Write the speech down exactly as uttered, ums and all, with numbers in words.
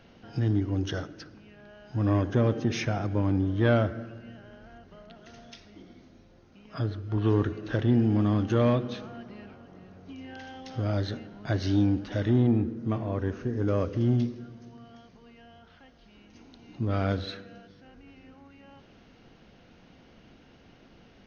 نمی گنجد. مناجات شعبانیه از بزرگترین مناجات و از عظیمترین معارف الهی و از